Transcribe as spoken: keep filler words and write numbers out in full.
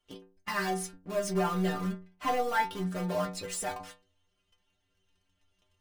as was well known, had a liking for Lawrence herself.